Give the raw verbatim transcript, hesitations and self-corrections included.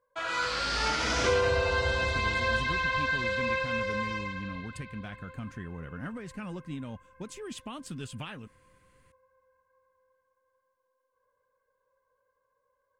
There's a group of people who's going to be kind of the new, you know, we're taking back our country or whatever. And everybody's kind of looking, you know, what's your response to this violence?